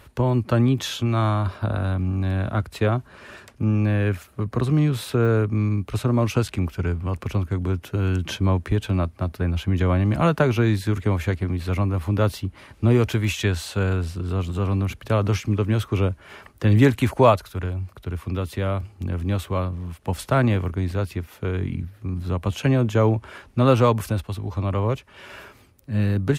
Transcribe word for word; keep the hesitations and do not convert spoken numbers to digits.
spontaniczna akcja w porozumieniu z profesorem Maruszewskim, który od początku jakby trzymał pieczę nad, nad tutaj naszymi działaniami, ale także i z Jurkiem Owsiakiem i z zarządem fundacji, no i oczywiście z, z zarządem szpitala doszliśmy do wniosku, że ten wielki wkład, który, który fundacja wniosła w powstanie, w organizację w, i w zaopatrzenie oddziału, należałoby w ten sposób uhonorować. Byliśmy